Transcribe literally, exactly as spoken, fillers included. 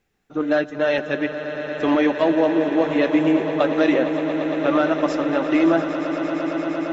لا جناية به ثم يقوم وهي به قد برئت فما نقص من القيمة